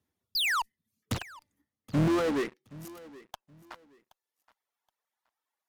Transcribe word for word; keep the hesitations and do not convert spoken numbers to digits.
nueve, nueve, nueve.